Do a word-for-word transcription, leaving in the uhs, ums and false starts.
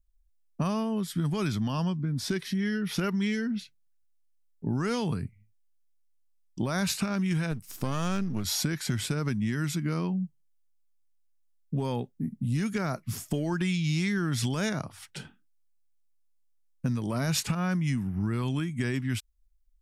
Oh, it's been, what is it, Mama? Been six years, seven years? Really? Last time you had fun was six or seven years ago? Well, you got forty years left. And the last time you really gave yourself